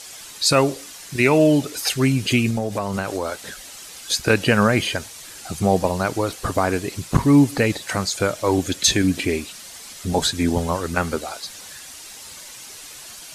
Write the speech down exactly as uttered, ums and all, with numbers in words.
So the old three G mobile network, its third generation of mobile networks, provided improved data transfer over two G. Most of you will not remember that.